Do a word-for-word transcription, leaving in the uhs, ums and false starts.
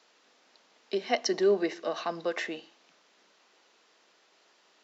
it had to do with a humble tree